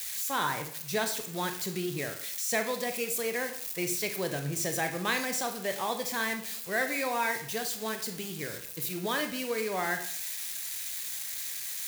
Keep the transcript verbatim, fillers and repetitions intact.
five just want to be here. Several decades later, they stick with him. He says, I remind myself of it all the time. Wherever you are, just want to be here. If you want to be where you are,